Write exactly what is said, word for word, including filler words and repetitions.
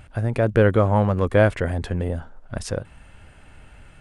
"I think I'd better go home and look after Antonia," I said.